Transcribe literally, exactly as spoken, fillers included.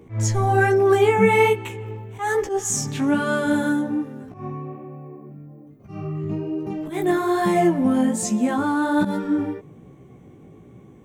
torn lyric and a strum. When I was young,